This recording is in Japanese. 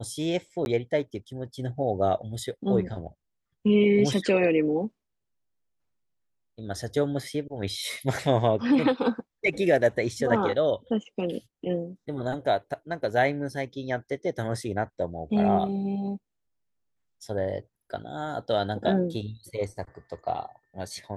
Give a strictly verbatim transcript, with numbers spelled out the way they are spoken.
シーエフ をやりたいっていう気持ちの方が面白いかも。うん、えー、社長よりも今、社長も シーエフ も一緒。まあ、企業だったら一緒だけど、まあ、確かに。うん、でもなんか、なんか財務最近やってて楽しいなって思うから、えー、それかな。あとはなんか金融政策とか、うん、資本